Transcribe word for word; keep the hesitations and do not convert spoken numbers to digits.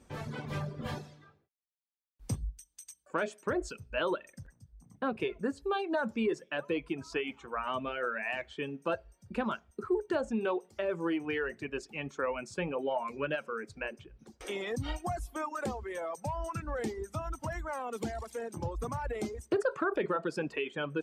Fresh Prince of Bel-Air. Okay, this might not be as epic in, say, drama or action, but come on, who doesn't know every lyric to this intro and sing along whenever it's mentioned? In West Philadelphia, born and raised on the playground is where I spend most of my days. It's a perfect representation of the